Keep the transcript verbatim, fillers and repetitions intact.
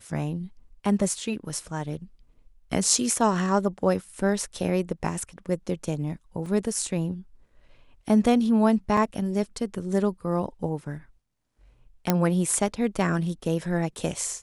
rain, and the street was flooded. As she saw how the boy first carried the basket with their dinner over the stream, and then he went back and lifted the little girl over. And when he set her down, he gave her a kiss.